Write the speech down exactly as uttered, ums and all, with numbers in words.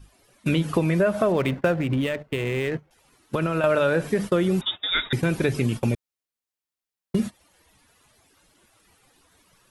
Mi comida favorita diría que es, bueno, la verdad es que estoy un poco entre si mi comida